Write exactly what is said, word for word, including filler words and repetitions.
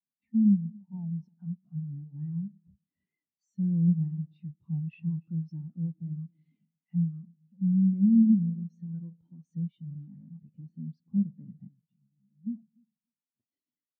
Turn your palms up on your lap so that your palm chakras are open, and you may notice a little pulsation there because there's quite a bit of energy.